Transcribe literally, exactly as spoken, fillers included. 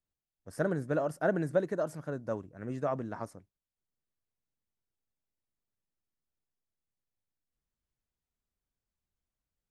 بس انا بالنسبه لي ارسنال، انا بالنسبه لي كده ارسنال خد الدوري، انا ماليش دعوه باللي حصل.